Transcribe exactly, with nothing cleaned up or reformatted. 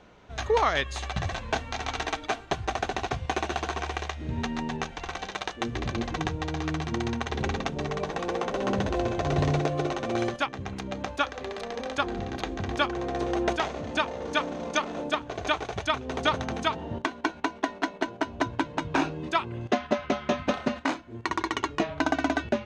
Quiet. Duck, duck, duck, duck, duck, duck, duck, duck, duck, duck, duck, duck, duck. Duck.